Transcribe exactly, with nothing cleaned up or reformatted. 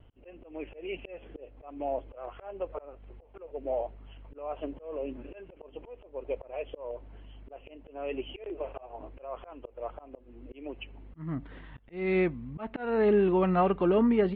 contentos, muy felices, estamos trabajando para nuestro pueblo como lo hacen todos los intendentes, por supuesto, porque para eso la gente nos eligió y va trabajando, trabajando y mucho. Uh-huh. eh, ¿Va a estar el gobernador Colombi allí?